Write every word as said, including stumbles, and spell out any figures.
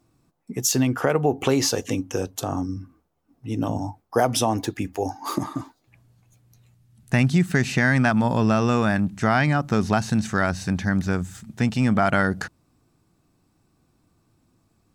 it's an incredible place, I think, that, um, you know, grabs on to people. Thank you for sharing that, Mo'olelo, and drawing out those lessons for us in terms of thinking about our